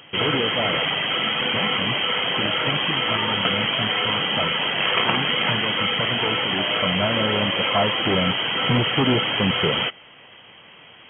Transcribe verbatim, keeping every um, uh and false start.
Radio dial. Welcome to the Tennessee Department of National Sports Park. Please can open seven days a week from nine a.m. to five p.m. in the city of Springfield.